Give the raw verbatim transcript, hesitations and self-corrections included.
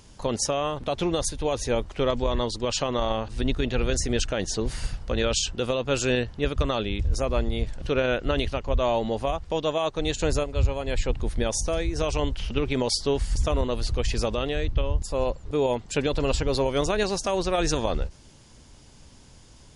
końca. Ta trudna sytuacja, która była nam zgłaszana w wyniku interwencji mieszkańców, ponieważ deweloperzy nie wykonali zadań, które na nich nakładała umowa, powodowała konieczność zaangażowania środków miasta i Zarząd Dróg i Mostów stanął na wysokości zadania i to, co było przedmiotem naszego zobowiązania, zostało zrealizowane.